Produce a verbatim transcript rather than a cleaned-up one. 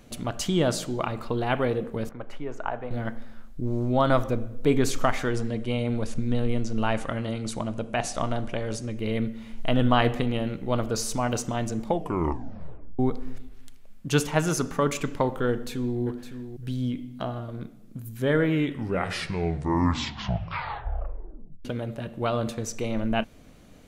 Matthias, who I collaborated with, Matthias Eibinger, one of the biggest crushers in the game with millions in live earnings, one of the best online players in the game, and in my opinion, one of the smartest minds in poker, who just has this approach to poker to, to be um, very rational, very structured, implement that well into his game, and that